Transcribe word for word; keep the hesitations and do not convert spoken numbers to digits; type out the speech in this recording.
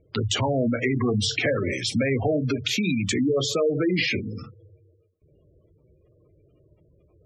The tome Abrams carries may hold the key to your salvation.